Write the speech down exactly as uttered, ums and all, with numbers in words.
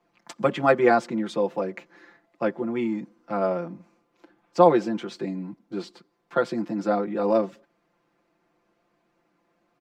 But you might be asking yourself, like, like when we, uh, it's always interesting just pressing things out. I love